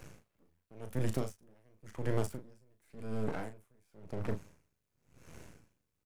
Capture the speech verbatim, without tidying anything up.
Und natürlich, du hast im Studium hast du irrsinnig viele Einflüsse. Da gibt